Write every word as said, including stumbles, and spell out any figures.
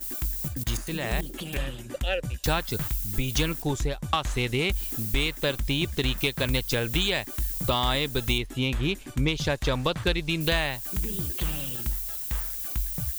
जिसलै चच बिजन कुसै हासे दे बेतरतीब तरीके कन्नै चलदी ऐ तां एह् बदेसियें गी म्हेशा चंभत करी दिंदा ऐ।